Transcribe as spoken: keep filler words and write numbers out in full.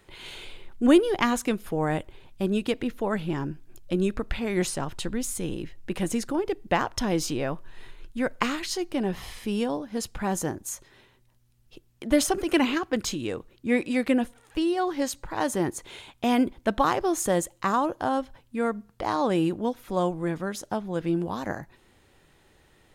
When you ask him for it and you get before him and you prepare yourself to receive, because he's going to baptize you, you're actually going to feel his presence. There's something going to happen to you. You're, you're going to feel his presence. And the Bible says, out of your belly will flow rivers of living water.